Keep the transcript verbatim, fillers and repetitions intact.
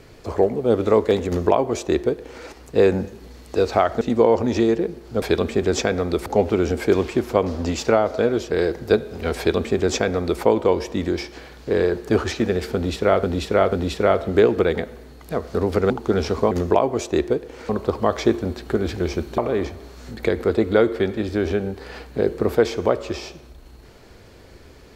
gronden. We hebben er ook eentje met blauwbastippen. En dat haak die we organiseren. Een filmpje, dat zijn dan de, komt er dus een filmpje van die straat. Hè, dus, eh, dat, een filmpje, dat zijn dan de foto's die dus eh, de geschiedenis van die straat en die straat en die straat in beeld brengen. Nou, dan hoeven we, kunnen ze gewoon met blauwbastippen. Gewoon op de gemak zittend kunnen ze dus het lezen. Kijk, wat ik leuk vind is dus een eh, professor Watjes.